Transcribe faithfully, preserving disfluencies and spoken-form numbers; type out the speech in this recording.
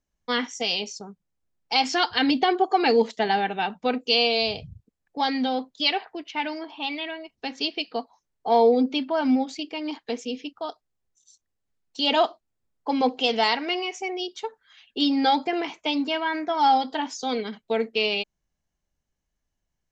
hace eso. Eso a mí tampoco me gusta, la verdad, porque cuando quiero escuchar un género en específico o un tipo de música en específico, quiero como quedarme en ese nicho y no que me estén llevando a otras zonas, porque